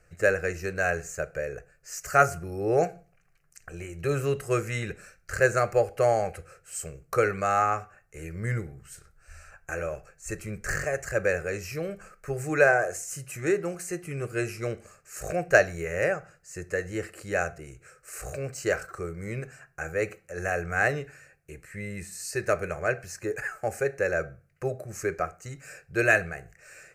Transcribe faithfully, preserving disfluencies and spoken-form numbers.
capitale régionale s'appelle Strasbourg. Les deux autres villes très importantes sont Colmar et Mulhouse. Alors, c'est une très très belle région. Pour vous la situer, donc c'est une région frontalière, c'est-à-dire qu'il y a des frontières communes avec l'Allemagne. Et puis, c'est un peu normal puisque en fait, elle a beaucoup fait partie de l'Allemagne.